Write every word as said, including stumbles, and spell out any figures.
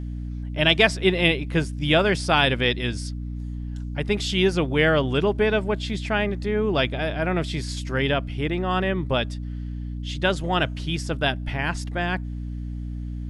And I guess because the other side of it is, I think she is aware a little bit of what she's trying to do. Like, I, I don't know if she's straight up hitting on him, but she does want a piece of that past back.